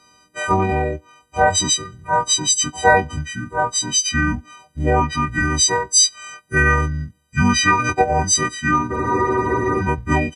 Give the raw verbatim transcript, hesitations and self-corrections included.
Kernel, processing, access to cloud compute, access to larger data sets, and you were sharing at the onset here, I'm a build